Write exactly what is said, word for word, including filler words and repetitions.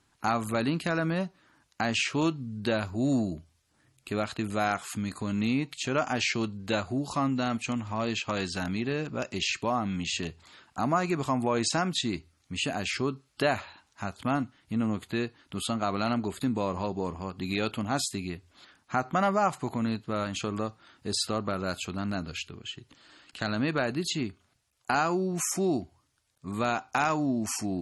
اولین کلمه اشدهو که وقتی وقف میکنید، چرا اشدهو خواندم؟ چون هایش های ضمیره و اشباع هم میشه. اما اگه بخوام وایسم چی؟ میشه اشده. حتما اینو نکته دوستان قبلا هم گفتیم بارها بارها دیگه، یادتون هست دیگه. حتما هم وقف بکنید و انشالله اصرار بر رد شدن نداشته باشید. کلمه بعدی چی؟ اوفو و اوفو.